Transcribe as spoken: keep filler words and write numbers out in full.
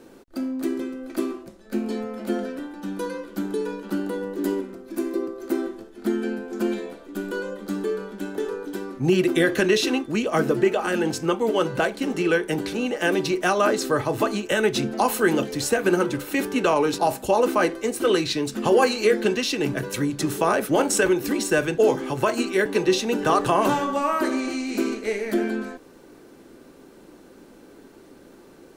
Need air conditioning? We are the Big Island's number one Daikin dealer and clean energy allies for Hawaii Energy, offering up to seven hundred fifty dollars off qualified installations. Hawaii Air Conditioning at three two five, one seven three seven or hawaii air conditioning dot com. Hawaii Air.